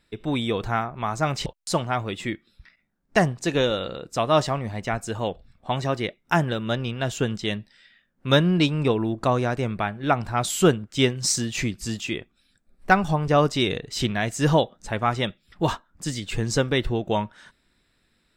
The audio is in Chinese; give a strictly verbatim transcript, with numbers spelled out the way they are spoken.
也不疑有他，马上送他回去。但这个找到小女孩家之后，黄小姐按了门铃那瞬间，门铃有如高压电般，让她瞬间失去知觉。当黄小姐醒来之后，才发现哇，自己全身被脱光，